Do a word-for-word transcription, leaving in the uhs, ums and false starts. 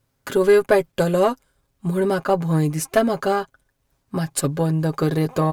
Microwave पेट्टलो म्हूण म्हाका भंय दिसता म्हाका. मात्सो बंद कर रे तो.